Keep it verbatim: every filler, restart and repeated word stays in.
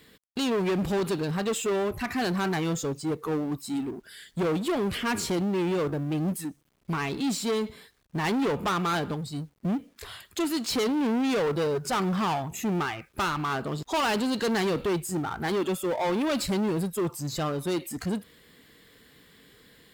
例如原 po 这个，他就说他看了他男友手机的购物记录，有用他前女友的名字买一些男友爸妈的东西，嗯，就是前女友的账号去买爸妈的东西。后来就是跟男友对峙嘛，男友就说哦，因为前女友是做直销的，所以只可是